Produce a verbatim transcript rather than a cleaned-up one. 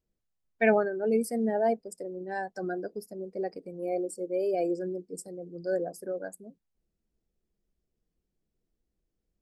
Pero bueno, no le dicen nada y pues termina tomando justamente la que tenía L S D y ahí es donde empieza en el mundo de las drogas, ¿no?